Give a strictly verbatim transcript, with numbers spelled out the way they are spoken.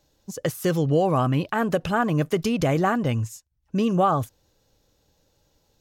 a Civil War army and the planning of the D-Day landings. Meanwhile,